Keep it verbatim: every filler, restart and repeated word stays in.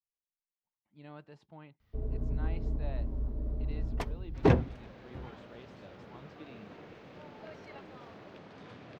you know, at this point, it's nice that it is really becoming a three-horse race, though. Sloan's getting